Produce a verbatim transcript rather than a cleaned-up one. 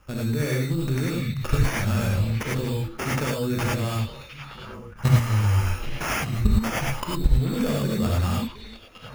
근데 이분들은 그렇지 않아요. 저도 진짜 어디다가 그 부모님이 어디 가나?